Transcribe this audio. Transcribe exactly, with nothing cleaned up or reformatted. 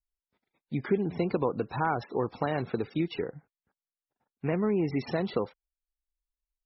You couldn't think about the past or plan for the future. Memory is essential